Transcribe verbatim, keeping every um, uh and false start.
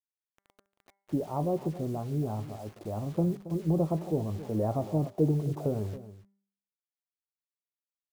Sie arbeitete lange Jahre als Lehrerin und Moderatorin für Lehrerfortbildung in Köln.